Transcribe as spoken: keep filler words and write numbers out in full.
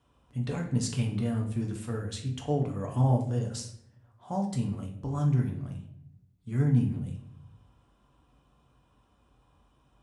And darkness came down through the firs. He told her all this, haltingly, blunderingly, yearningly.